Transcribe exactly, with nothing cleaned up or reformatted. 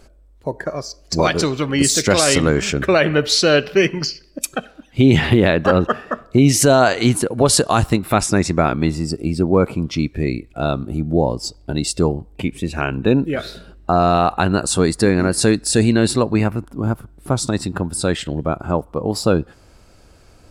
podcast titles when we used to claim, claim absurd things. he, yeah, it does. He's, uh, he's, what's I think fascinating about him is he's, he's a working G P. Um, he was, and he still keeps his hand in. Yeah. Uh, and that's what he's doing. And so, so he knows a lot. We have a, we have a fascinating conversation all about health, but also